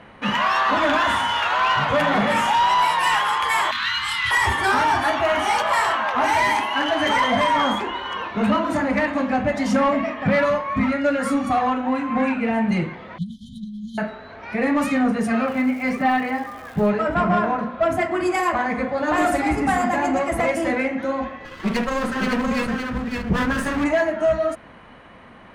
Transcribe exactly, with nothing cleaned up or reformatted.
¿Cómo más? Bueno, antes de que dejemos, nos vamos a dejar con Campeche Show, pero pidiéndoles un favor muy, muy grande. Queremos que nos desalojen esta área, por, por, favor, por favor, por seguridad, para que podamos para seguir disfrutando de este aquí. evento y que todos salgan muy bien, por la seguridad de todos.